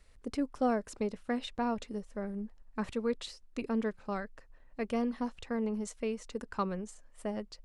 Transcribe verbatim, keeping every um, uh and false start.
The two clerks made a fresh bow to the throne, after which the under-clerk, again half turning his face to the Commons, said,